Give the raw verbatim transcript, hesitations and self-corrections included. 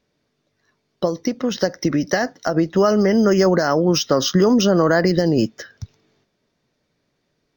Pel tipus d'activitat, habitualment no hi haurà ús dels llums en horari de nit.